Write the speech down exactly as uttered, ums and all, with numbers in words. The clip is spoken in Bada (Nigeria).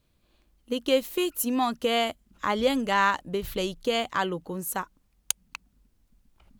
Like fit mo ke alienga beflei ike alokonsa.